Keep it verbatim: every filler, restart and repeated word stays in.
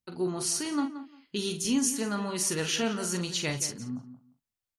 дорогому сыну, единственному и совершенно замечательному.